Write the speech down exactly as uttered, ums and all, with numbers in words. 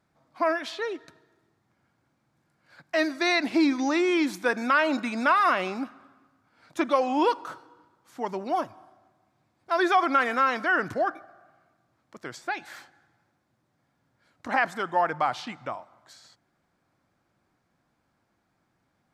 one hundred sheep. And then he leaves the ninety-nine to go look for the one. Now, these other ninety-nine, they're important, but they're safe. Perhaps they're guarded by sheepdogs.